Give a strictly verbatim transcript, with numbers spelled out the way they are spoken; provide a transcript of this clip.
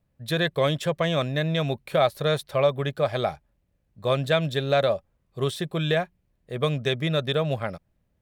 ରାଜ୍ୟରେ କଇଁଛ ପାଇଁ ଅନ୍ୟାନ୍ୟ ମୁଖ୍ୟ ଆଶ୍ରୟସ୍ଥଳଗୁଡ଼ିକ ହେଲା ଗଞ୍ଜାମ ଜିଲ୍ଲାର ଋଷିକୂଲ୍ୟା ଏବଂ ଦେବୀ ନଦୀର ମୁହାଣ ।